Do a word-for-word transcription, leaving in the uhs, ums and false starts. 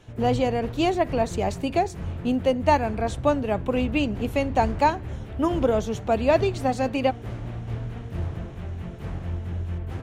Les jerarquies eclesiàstiques intentaren respondre prohibint i fent tancar nombrosos periòdics de sàtira.